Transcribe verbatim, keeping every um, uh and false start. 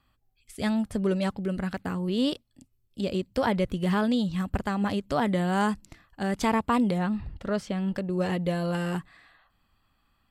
yang sebelumnya aku belum pernah ketahui, yaitu ada tiga hal nih. Yang pertama itu adalah e, cara pandang, terus yang kedua adalah